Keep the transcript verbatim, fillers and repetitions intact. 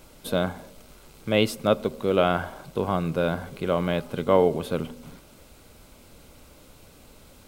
meist natuke üle tuhande kilomeetri kaugusel.